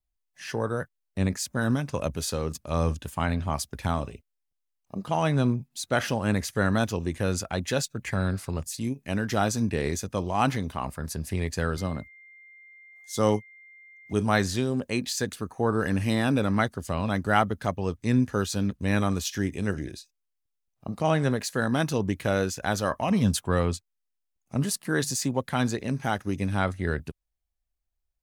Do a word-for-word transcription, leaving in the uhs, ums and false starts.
shorter and experimental episodes of Defining Hospitality. I'm calling them special and experimental because I just returned from a few energizing days at the Lodging Conference in Phoenix, Arizona. So with my Zoom H six recorder in hand and a microphone, I grabbed a couple of in-person man-on-the-street interviews. I'm calling them experimental because as our audience grows, I'm just curious to see what kinds of impact we can have here at